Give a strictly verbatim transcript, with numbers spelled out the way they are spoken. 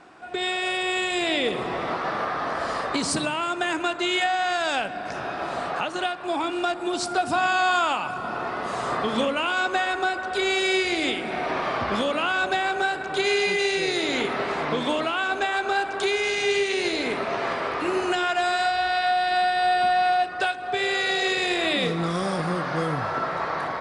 इस्लाम अहमदियत, हजरत मोहम्मद मुस्तफ़ा गुलाम अहमद की, गुलाम अहमद की, गुलाम अहमद की। नारे तकबीर।